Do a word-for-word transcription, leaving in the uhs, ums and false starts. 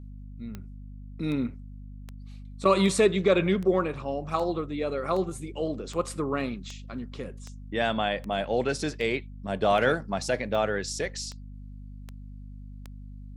Mm. Mm. So you said you've got a newborn at home. How old are the other? How old is the oldest? What's the range on your kids? Yeah, my my oldest is eight. My daughter, my second daughter is six.